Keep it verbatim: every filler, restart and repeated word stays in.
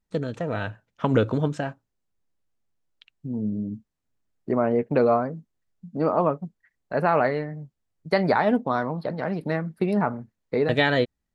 cho nên chắc là không được cũng không sao. Ừ. Nhưng mà vậy cũng được rồi. Nhưng mà ở mà tại sao lại tranh giải ở nước ngoài mà không tranh giải ở Việt Nam phim Trấn Thành, kỹ Thật ta. ra thì